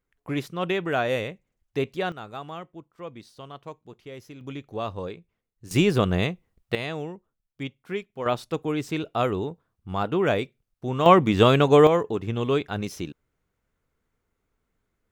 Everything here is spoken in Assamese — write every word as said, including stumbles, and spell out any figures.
কৃষ্ণদেৱ ৰায়ে তেতিয়া নাগামাৰ পুত্ৰ বিশ্বনাথক পঠিয়াইছিল বুলি কোৱা হয়, যিজনে তেওঁৰ পিতৃক পৰাস্ত কৰিছিল আৰু মাদুৰাইক পুনৰ বিজয়নগৰৰ অধীনলৈ আনিছিল।